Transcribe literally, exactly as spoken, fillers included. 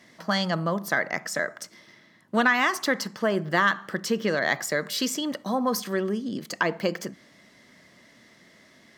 playing a Mozart excerpt. When I asked her to play that particular excerpt, she seemed almost relieved I picked